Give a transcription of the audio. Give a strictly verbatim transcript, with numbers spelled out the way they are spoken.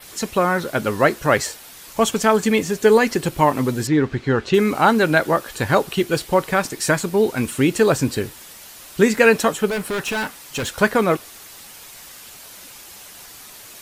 suppliers at the right price. Hospitality Mates is delighted to partner with the Zero Procure team and their network to help keep this podcast accessible and free to listen to. Please get in touch with them for a chat. Just click on their